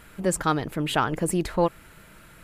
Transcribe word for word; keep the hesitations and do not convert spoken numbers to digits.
this comment from Sean because he told